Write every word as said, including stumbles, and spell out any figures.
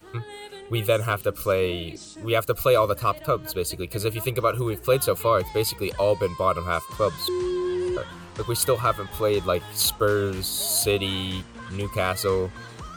we then have to play we have to play all the top clubs, basically, because if you think about who we've played so far, it's basically all been bottom half clubs. Like, we still haven't played like Spurs, City, Newcastle.